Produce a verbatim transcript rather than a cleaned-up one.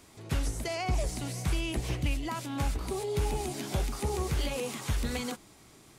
Tu sais, souci, les larmes ont coulé, ont coulé, mais nous